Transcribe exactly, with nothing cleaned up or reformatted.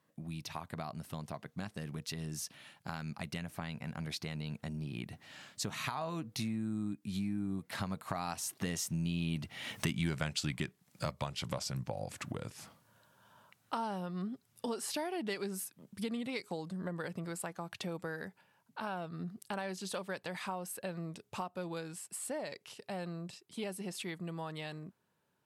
we talk about in the philanthropic method, which is um, identifying and understanding a need. So how do you come across this need that you eventually get a bunch of us involved with? Um, well, it started, it was beginning to get cold. Remember, I think it was like October. Um, and I was just over at their house and Papa was sick and he has a history of pneumonia and